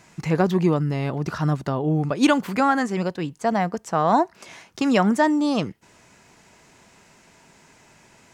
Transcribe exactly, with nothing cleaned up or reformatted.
대가족이 왔네. 어디 가나보다. 오, 막 이런 구경하는 재미가 또 있잖아요. 그쵸? 김영자님.